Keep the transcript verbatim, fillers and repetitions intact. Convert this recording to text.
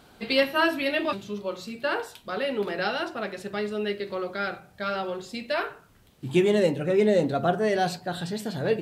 Piezas vienen en sus bolsitas, ¿vale? Numeradas para que sepáis dónde hay que colocar cada bolsita. ¿Y qué viene dentro? ¿Qué viene dentro? Aparte de las cajas estas, a ver.